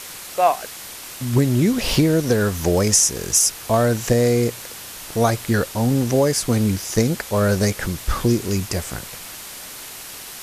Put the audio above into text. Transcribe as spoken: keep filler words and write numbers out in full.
God. When you hear their voices, are they like your own voice when you think, or are they completely different?